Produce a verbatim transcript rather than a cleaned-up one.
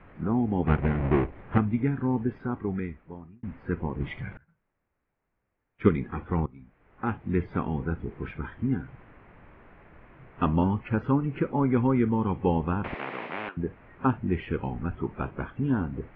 نام آوردند و همدیگر را به صبر و مهربانی سفارش کردند. چون این افرادی اهل سعادت و خوشبختی هستند. اما کسانی که آیه های ما را باور ندارند اهل شقامت و بدبختی هستند